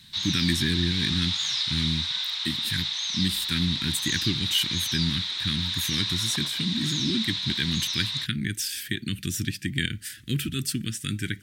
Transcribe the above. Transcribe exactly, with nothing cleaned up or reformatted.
gut an die Serie erinnern. Ähm, ich habe mich dann, als die Apple Watch auf den Markt kam, gefreut, dass es jetzt schon diese Uhr gibt, mit der man sprechen kann. Jetzt fehlt noch das richtige Auto dazu, was dann direkt